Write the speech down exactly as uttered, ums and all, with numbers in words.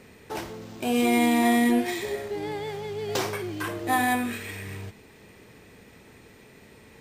And um,